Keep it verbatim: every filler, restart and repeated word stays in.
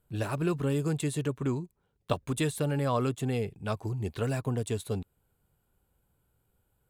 ల్యాబ్లో ప్రయోగం చేసేటప్పుడు తప్పు చేస్తాననే ఆలోచనే నాకు నిద్ర లేకుండా చేస్తోంది.